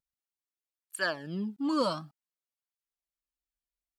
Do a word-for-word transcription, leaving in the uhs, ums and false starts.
怎么